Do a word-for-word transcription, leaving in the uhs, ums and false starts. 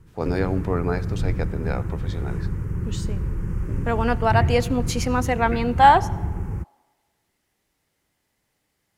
Cuando hay algún problema de estos hay que atender a los profesionales. Pues sí. Pero bueno, tú ahora tienes muchísimas herramientas